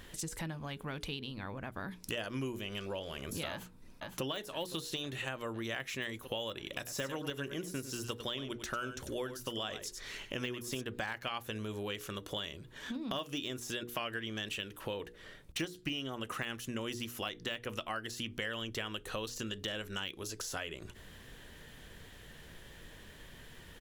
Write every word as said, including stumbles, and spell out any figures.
It's just kind of like rotating or whatever. Yeah, moving and rolling and stuff. Yeah. The lights also seem to have a reactionary quality. At several different instances, the plane would turn towards the lights, and they would seem to back off and move away from the plane. Hmm. Of the incident, Fogarty mentioned, quote, "Just being on the cramped, noisy flight deck of the Argosy barreling down the coast in the dead of night was exciting."